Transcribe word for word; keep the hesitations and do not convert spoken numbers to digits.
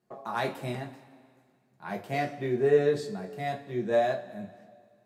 I can't. I can't do this and I can't do that. And